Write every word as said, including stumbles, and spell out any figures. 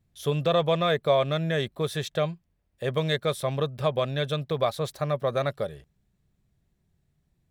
ସୁନ୍ଦରବନ ଏକ ଅନନ୍ୟ ଇକୋସିଷ୍ଟମ୍ ଏବଂ ଏକ ସମୃଦ୍ଧ ବନ୍ୟଜନ୍ତୁ ବାସସ୍ଥାନ ପ୍ରଦାନ କରେ ।